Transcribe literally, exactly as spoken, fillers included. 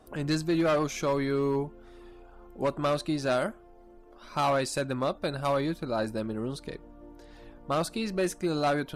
In this video I will show you what mouse keys are, how I set them up, and how I utilize them in RuneScape. Mouse keys basically allow you to